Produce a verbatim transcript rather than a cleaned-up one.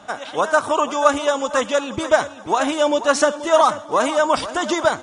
وتخرج وهي متجلببة وهي متسترة وهي محتجبة.